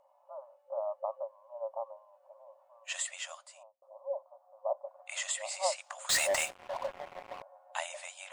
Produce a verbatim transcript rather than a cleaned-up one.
Je suis Jordi et je suis ici pour vous aider à éveiller